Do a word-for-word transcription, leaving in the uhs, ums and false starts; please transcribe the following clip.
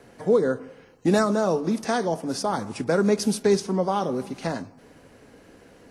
Hoyer, you now know, leave tag off on the side, but you better make some space for Movado if you can.